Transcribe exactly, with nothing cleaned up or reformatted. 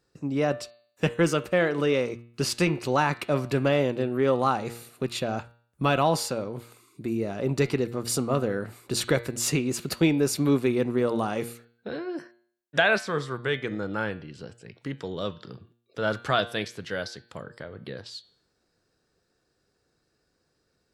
and yet there is apparently a distinct lack of demand in real life, which uh, might also be uh, indicative of some other discrepancies between this movie and real life. Eh, dinosaurs were big in the nineties, I think. People loved them. But that's probably thanks to Jurassic Park, I would guess.